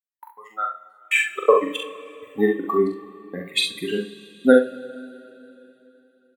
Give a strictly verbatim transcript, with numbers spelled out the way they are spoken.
można robić, nie tylko jakieś takie rzeczy. No.